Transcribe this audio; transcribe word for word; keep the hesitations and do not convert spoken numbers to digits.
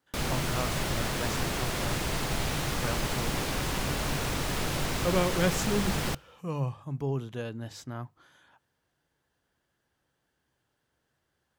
About wrestling. Oh, I'm bored of doing this now.